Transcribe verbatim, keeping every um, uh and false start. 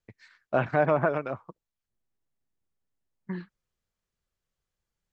I don't, I don't know.